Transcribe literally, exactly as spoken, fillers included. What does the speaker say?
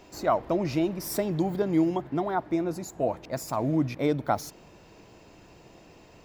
Então o Geng, sem dúvida nenhuma, não é apenas esporte, é saúde, é educação.